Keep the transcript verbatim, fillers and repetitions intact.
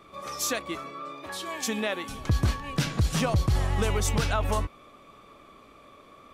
Check it. Genetic. Yo, lyrics, whatever.